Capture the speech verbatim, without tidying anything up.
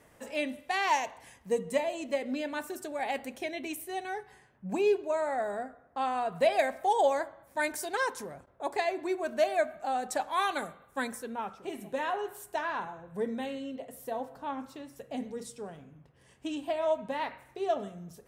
In fact, the day that me and my sister were at the Kennedy Center, we were uh, there for Frank Sinatra, okay? We were there uh, to honor Frank Sinatra. His ballad style remained self-conscious and restrained. He held back feelings